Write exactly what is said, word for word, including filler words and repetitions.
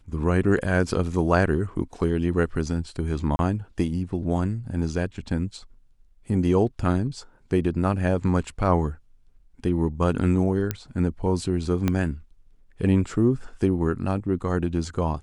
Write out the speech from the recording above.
The writer adds of the latter, who clearly represents to his mind the evil one and his adjutants, in the old times they did not have much power. They were but annoyers and opposers of men, and in truth they were not regarded as gods.